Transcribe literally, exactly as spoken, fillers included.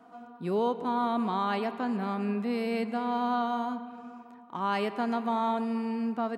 Yopam ayatanam veda ayatanavan bhavati